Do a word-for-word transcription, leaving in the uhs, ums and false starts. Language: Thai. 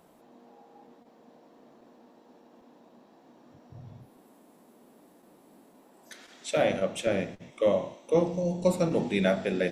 ใช่ครับใช่ก็ก็ก็ก็สนุกดีนะเป็นอะไร